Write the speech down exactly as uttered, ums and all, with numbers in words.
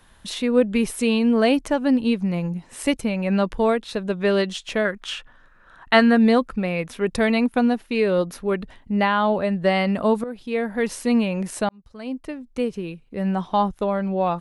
She would be seen late of an evening, sitting in the porch of the village church, and the milkmaids returning from the fields would now and then overhear her singing some plaintive ditty in the hawthorn walk.